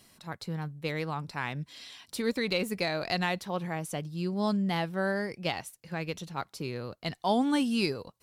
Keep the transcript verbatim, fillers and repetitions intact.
talked to in a very long time, two or three days ago. And I told her, I said, you will never guess who I get to talk to. And only you